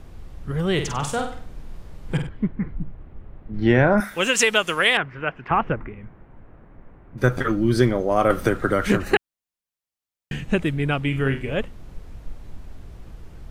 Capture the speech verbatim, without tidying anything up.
Really, a toss-up? Yeah. What does it say about the Rams if that's a toss-up game? That they're losing a lot of their production. That they may not be very good?